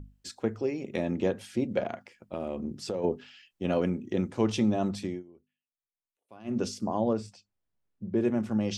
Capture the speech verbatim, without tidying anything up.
quickly and get feedback. Um, so, you know, in, in coaching them to find the smallest bit of information